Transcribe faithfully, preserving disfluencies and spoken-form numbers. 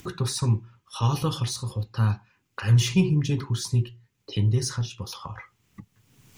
тусам хоолой хорсгох утаа гамшигын хэмжээнд хүрснийг тэндээс харж болохоор.